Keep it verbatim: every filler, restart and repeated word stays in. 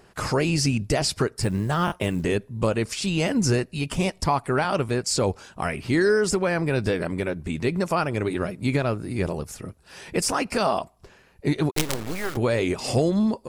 crazy desperate to not end it, but if she ends it, you can't talk her out of it. So, all right, here's the way I'm going to do it. I'm going to be dignified. I'm going to be right. You got to you got to live through it. It's like, uh, in a weird way, home